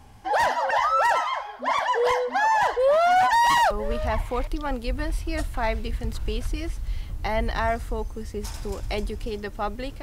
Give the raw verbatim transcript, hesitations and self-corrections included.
So we have forty-one gibbons here, five different species, and our focus is to educate the public.